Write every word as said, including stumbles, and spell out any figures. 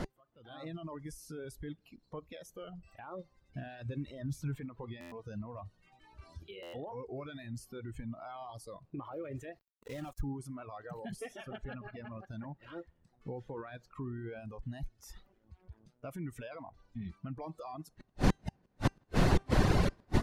Det er en av Norges spillpodcaster. Ja. Den eneste du finner på gamer punktum no da. Yeah. Og, og den eneste du finner, ja altså. Vi har jo en til. En av to som er laget av oss, som du finner på gamer punktum no. Ja. Og på riotcrew dot net. Der finner du flere, man. Mm. Men blant annet